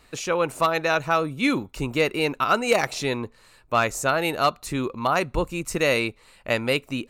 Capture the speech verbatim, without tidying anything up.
the show and find out how you can get in on the action by signing up to MyBookie today and make the